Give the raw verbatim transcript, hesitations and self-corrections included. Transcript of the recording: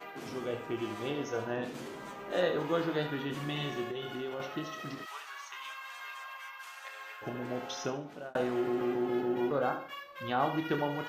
jogar R P G de mesa, né? É, eu gosto de jogar R P G de mesa, D e D, eu acho que esse tipo de coisa seria muito legal. É, como uma opção para eu explorar em algo e ter uma